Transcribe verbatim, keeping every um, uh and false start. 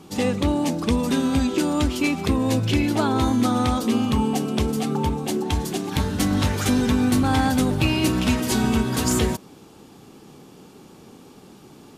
手を送るよ飛行機は舞う車の息つく